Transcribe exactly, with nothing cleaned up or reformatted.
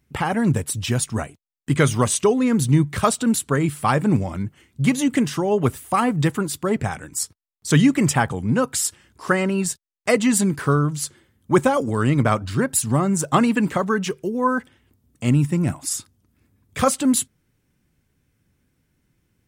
pattern that's just right. Because Rust-Oleum's new Custom Spray five in one gives you control with five different spray patterns. So you can tackle nooks, crannies, edges, and curves without worrying about drips, runs, uneven coverage, or anything else. Custom